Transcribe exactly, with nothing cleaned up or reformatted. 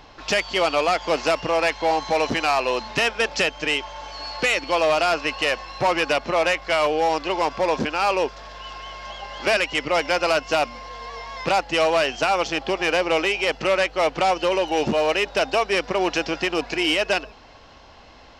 Očekivano lako, za Pro Reka u ovom polufinalu. devet četiri, pet golova razlike, pobjeda Pro Reka u ovom drugom polufinalu. Veliki broj gledalaca prati ovaj završni turnir Evrolige. Pro Reka je opravdao ulogu favorita, dobio je prvu četvrtinu tri jedan.